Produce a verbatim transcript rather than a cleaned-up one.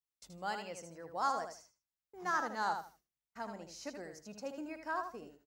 Money is in your wallet. Not enough. How many sugars do you take in your coffee?